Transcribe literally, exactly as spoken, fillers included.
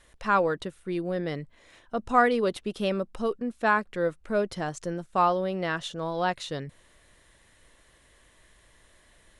power to free women, a party which became a potent factor of protest in the following national election.